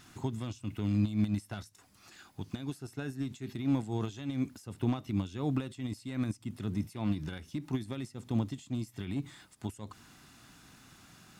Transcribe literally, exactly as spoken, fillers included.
от външното ни министерство. От него са слезли четирима въоръжени с автомати мъже, облечени с йеменски традиционни дрехи, произвели се автоматични изстрели в посока